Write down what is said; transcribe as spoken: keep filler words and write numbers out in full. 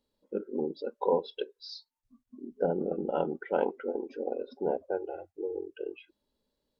It moves acoustics than when I'm trying to enjoy a snack and have no intention.